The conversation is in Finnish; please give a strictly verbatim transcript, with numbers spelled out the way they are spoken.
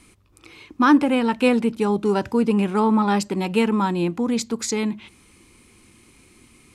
Mantereella keltit joutuivat kuitenkin roomalaisten ja germaanien puristukseen